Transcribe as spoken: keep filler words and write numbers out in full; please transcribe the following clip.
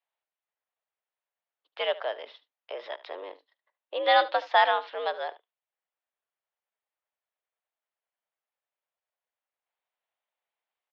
Tira códigos, exatamente. Ainda não te passaram a formador?